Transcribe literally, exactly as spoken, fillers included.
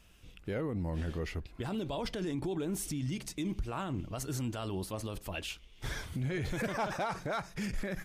Ja, guten Morgen, Herr Goschep. Wir haben eine Baustelle in Koblenz, die liegt im Plan. Was ist denn da los? Was läuft falsch? Nee.